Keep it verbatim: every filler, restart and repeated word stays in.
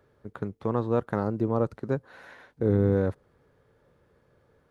كنت وانا صغير كان عندي مرض كده. آه،